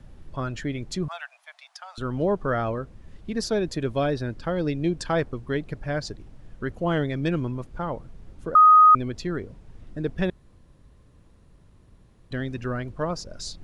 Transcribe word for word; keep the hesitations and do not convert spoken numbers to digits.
Upon treating two hundred fifty tons or more per hour, he decided to devise an entirely new type of great capacity, requiring a minimum of power for the material and depending during the drying process.